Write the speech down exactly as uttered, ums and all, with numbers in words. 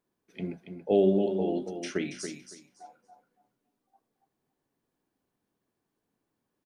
in, in all old trees.